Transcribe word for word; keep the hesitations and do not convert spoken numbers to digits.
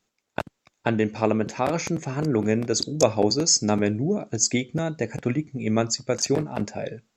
An den parlamentarischen Verhandlungen des Oberhauses nahm er nur als Gegner der Katholiken-Emanzipation Anteil.